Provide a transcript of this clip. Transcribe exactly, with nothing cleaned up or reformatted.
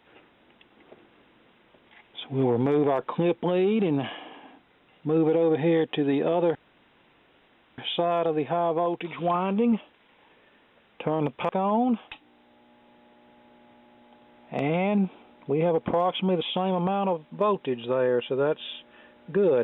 So we'll remove our clip lead and move it over here to the other side of the high voltage winding. Turn the puck on, and we have approximately the same amount of voltage there, so that's good.